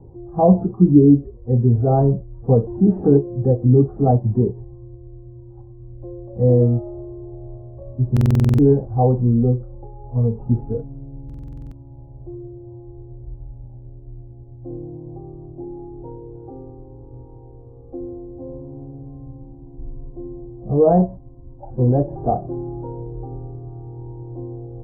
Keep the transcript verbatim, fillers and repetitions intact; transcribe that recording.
how to create a design for a t-shirt that looks like this. And you can hear how it will look on a t-shirt. Alright, so let's start.